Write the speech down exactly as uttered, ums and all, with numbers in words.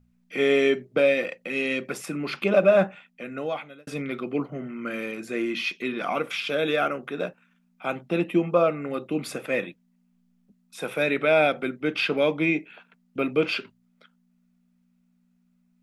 آآ ب آآ بس المشكلة بقى إن هو إحنا لازم نجيبوا لهم آه، زي ش عارف الشلال يعني وكده، هن تالت يوم بقى نودّوهم سفاري، سفاري بقى بالبيتش باجي بالبيتش